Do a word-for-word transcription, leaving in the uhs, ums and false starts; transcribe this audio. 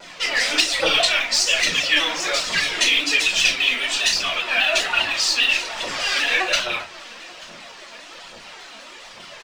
Stacking the kills, getting to the chimney, which is not a bad, tremendous spin. And, uh,